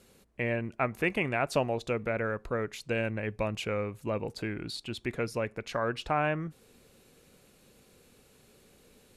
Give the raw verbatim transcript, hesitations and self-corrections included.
And I'm thinking that's almost a better approach than a bunch of level twos, just because like the charge time